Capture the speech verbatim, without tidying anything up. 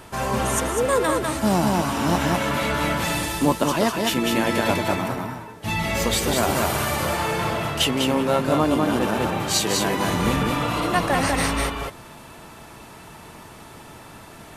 そんなの、はあ、もっと早く君に会いたかったな。そしたら君の仲間になれたかもしれないね。今から